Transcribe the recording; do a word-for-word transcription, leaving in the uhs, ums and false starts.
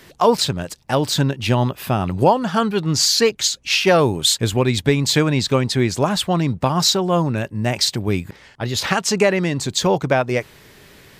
Ultimate Elton John fan. one hundred six shows is what he's been to, and he's going to his last one in Barcelona next week. I just had to get him in to talk about the